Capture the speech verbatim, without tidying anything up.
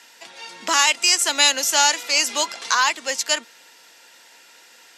भारतीय समय अनुसार फेसबुक आठ बजकर